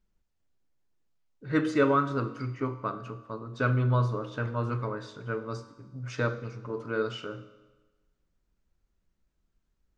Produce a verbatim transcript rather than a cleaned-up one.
Hepsi yabancı tabii. Türk yok bende çok fazla. Cem Yılmaz var. Cem Yılmaz yok ama işte. Cem Yılmaz bir şey yapmıyor çünkü oturuyor aşağı.